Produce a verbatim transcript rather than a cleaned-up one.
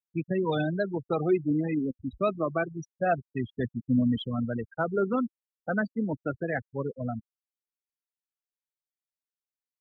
فیفای آینده گفتارهای دنیای اقتصاد و بعد سر پیشکشی کنان میشوند، ولی قبل از آن تنشی مختصر اخبار عالم.